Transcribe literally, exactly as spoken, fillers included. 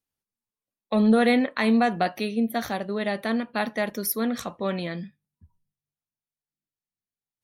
Ondoren, hainbat bakegintza jardueratan parte hartu zuen Japonian.